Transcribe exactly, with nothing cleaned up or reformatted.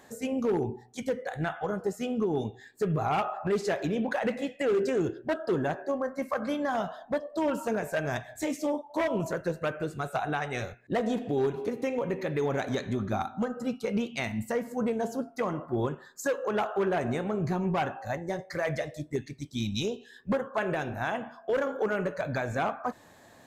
tersinggung. Kita tak nak orang tersinggung. Sebab Malaysia ini bukan ada kita je. Betul lah tu Menteri Fadlina. Betul sangat-sangat. Saya sokong seratus peratus masalahnya. Lagipun, kita tengok dekat Dewan Rakyat juga. Menteri K D N, Saifuddin Nasution pun seolah-olahnya menggambarkan yang kerajaan kita ketika ini berpandangan orang-orang dekat Gaza